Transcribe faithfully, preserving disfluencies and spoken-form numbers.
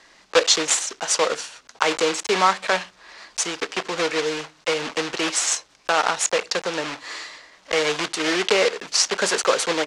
which is a sort of identity marker. So you get people who really um, embrace that aspect of them, and uh, you do get, just because it's got its own like